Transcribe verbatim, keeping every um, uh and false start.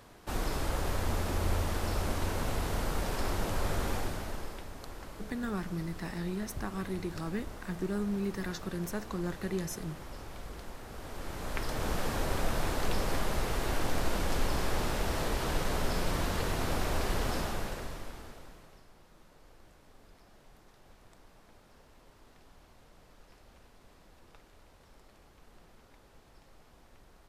Lurperapen nabarmen eta egiaztagarririk gabe, arduradun militar askorentzat koldarkeria zen.